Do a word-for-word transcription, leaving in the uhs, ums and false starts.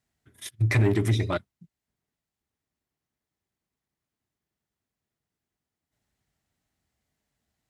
可能就不喜欢。